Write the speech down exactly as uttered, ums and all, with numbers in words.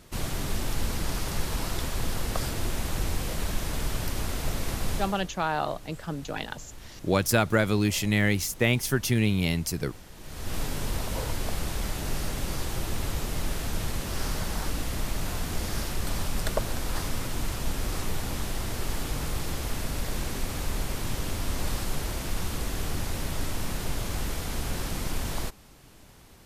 Jump on a trial and come join us. What's up, revolutionaries? Thanks for tuning in to the...